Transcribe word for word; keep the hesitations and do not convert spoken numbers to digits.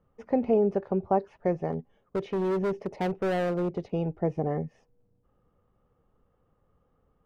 This contains a complex prison, which he uses to temporarily detain prisoners.